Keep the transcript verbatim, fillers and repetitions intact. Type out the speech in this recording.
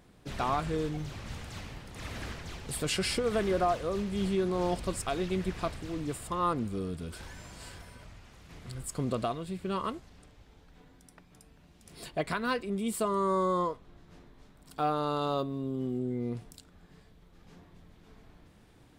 dahin. Es wäre schon schön, wenn ihr da irgendwie hier noch trotz alledem die Patrouille fahren würdet. Jetzt kommt er da natürlich wieder an. Er kann halt in dieser ähm,